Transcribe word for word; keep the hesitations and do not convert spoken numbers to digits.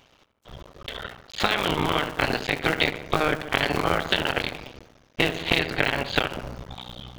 Simon Moon, and the security expert and mercenary, is his grandson.